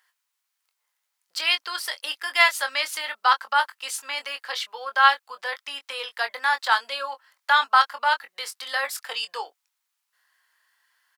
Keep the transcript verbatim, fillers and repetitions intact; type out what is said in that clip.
जे तुस इक गै समें सिर बक्ख-बक्ख किस्में दे खशबोदार कुदरती तेल कड्ढना चांह्दे हो तां बक्ख-बक्ख डिस्टिलर्स खरीदो।